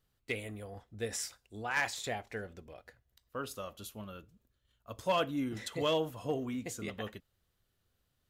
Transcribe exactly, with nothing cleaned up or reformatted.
Daniel, this last chapter of the book? First off, just want to applaud you. twelve whole weeks in yeah. the book.